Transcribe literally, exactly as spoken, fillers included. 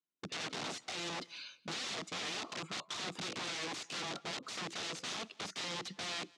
And this material of what confident wearing skin looks and feels like is going to be